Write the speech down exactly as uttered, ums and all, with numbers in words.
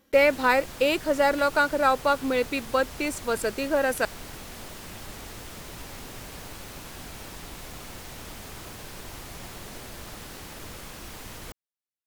ते भायर एक हजार लोकांक रावपाक मेळपी बत्तीस वसतीघर आसात.